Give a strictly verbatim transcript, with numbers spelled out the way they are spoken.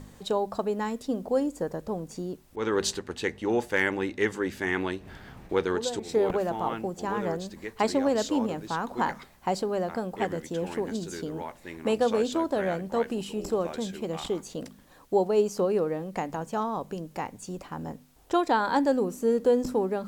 就 COVID 十九 规则的动机， Whether it's to protect your family, every family, whether it's to 是为了保护家人，还是为了避免罚款，还是为了更快地结束疫情，每个维州的人都必须做正确的事情。我为所有人感到骄傲并感激他们。州长安德鲁斯敦促任何